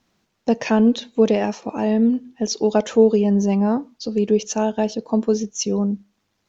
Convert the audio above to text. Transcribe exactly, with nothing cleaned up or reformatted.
Bekannt wurde er vor allem als Oratoriensänger sowie durch zahlreiche Kompositionen.